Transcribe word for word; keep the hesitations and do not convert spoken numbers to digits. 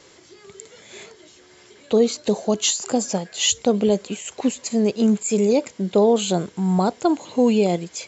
То есть ты хочешь сказать что блядь искусственный интеллект должен матом хуярить